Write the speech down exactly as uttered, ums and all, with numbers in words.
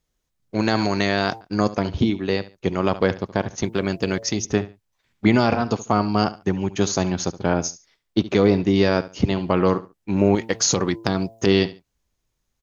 Una moneda no tangible que no la puedes tocar, simplemente no existe, vino agarrando fama de muchos años atrás y que hoy en día tiene un valor muy exorbitante